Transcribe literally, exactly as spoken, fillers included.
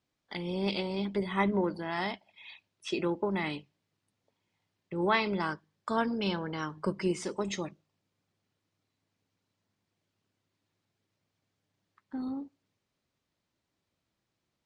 Ê, ê, bây giờ hai một rồi đấy. Chị đố câu này. Đố em là con mèo nào cực kỳ sợ con chuột? Ừ.